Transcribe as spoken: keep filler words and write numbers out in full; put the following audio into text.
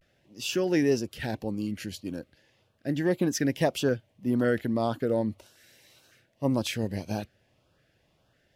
surely there's a cap on the interest in it. And do you reckon it's going to capture the American market? I'm, I'm not sure about that.